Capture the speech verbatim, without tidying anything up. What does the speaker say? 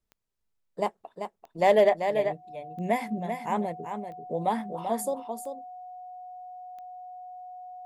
لا لا لا لا لا لا لا لا، يعني يعني مهما مهما عملوا عملوا ومهما ومهما حصل حصل